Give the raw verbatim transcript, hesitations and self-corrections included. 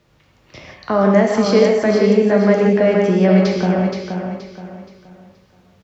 А у нас еще есть Полина, маленькая девочка.